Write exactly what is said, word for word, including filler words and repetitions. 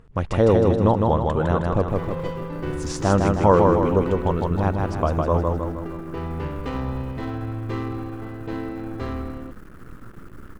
My tale is not one to announce publicly its astounding horror will be looked upon as madness by the vulgar.